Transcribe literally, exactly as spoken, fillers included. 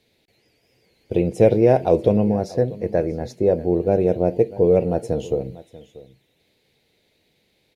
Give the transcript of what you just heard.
Printzerria autonomoa zen eta dinastia bulgariar batek gobernatzen zuen.